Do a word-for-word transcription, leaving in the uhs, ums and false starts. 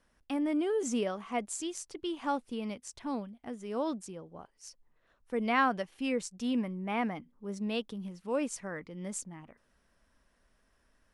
And the new zeal had ceased to be healthy in its tone as the old zeal was, for now the fierce demon Mammon was making his voice heard in this matter.